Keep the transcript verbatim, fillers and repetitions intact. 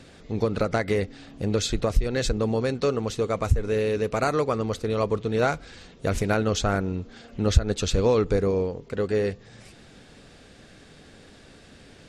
un contraataque en dos situaciones, en dos momentos, no hemos sido capaces de, de pararlo cuando hemos tenido la oportunidad y al final nos han, nos han hecho ese gol, pero creo que